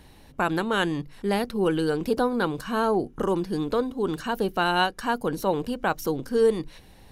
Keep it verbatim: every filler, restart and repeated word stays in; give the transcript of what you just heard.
ปาล์มน้ำมันและถั่วเหลืองที่ต้องนำเข้ารวมถึงต้นทุนค่าไฟฟ้าค่าขนส่งที่ปรับสูงขึ้น